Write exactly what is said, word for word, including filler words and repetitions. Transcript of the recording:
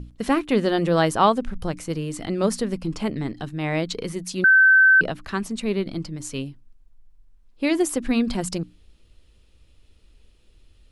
The factor that underlies all the perplexities and most of the contentment of marriage is its unity of concentrated intimacy. Here the supreme testing